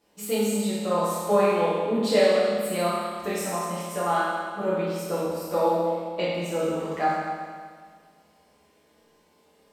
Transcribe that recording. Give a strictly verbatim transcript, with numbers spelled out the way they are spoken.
Myslím si, že to spojilo účel i cieľ, ktorý som vlastne chcela urobiť s tou, s tou epizódou podcastu.